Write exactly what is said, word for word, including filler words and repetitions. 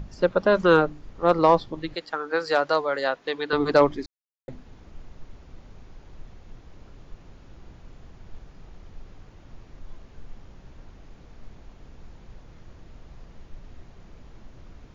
इससे पता है ना थोड़ा लॉस होने के चांसेस ज्यादा बढ़ जाते हैं बिना विदाउट रिस्क।